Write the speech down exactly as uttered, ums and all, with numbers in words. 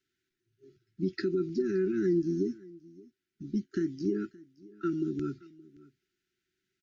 bikaba byararangiye bitagira amababi